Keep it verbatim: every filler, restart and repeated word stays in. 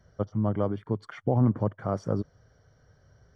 Darüber mal, glaube ich, kurz gesprochen im Podcast. Also